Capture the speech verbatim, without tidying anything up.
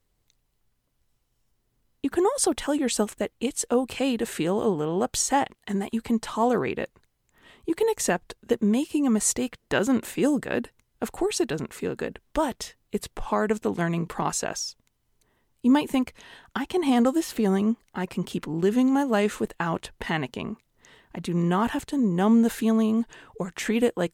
You can also tell yourself that it's okay to feel a little upset and that you can tolerate it. You can accept that making a mistake doesn't feel good. Of course it doesn't feel good, but it's part of the learning process. You might think, I can handle this feeling. I can keep living my life without panicking. I do not have to numb the feeling or treat it like